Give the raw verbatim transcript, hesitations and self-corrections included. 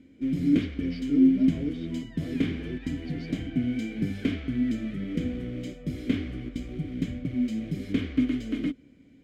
löst der Stürmer aus beide Wolken zusammen.